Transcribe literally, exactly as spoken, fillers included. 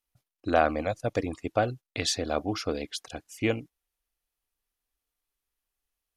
La amenaza principal es el abuso de extracción